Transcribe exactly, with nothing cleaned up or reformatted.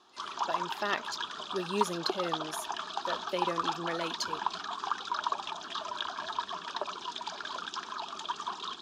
but in fact we're using terms that they don't even relate to.